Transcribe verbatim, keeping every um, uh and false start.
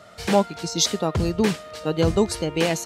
Mokykis iš kito klaidų, todėl daug stebėjęs